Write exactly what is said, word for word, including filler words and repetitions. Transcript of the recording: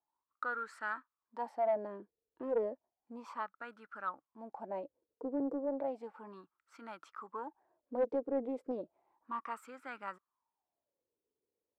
करुषा, दशहराना आरो निषाद बायदिफोराव मुंख'नाय गुबुन गुबुन रायजोफोरनि सिनायथिखौबो मध्य प्रदेशनि माखासे जायगा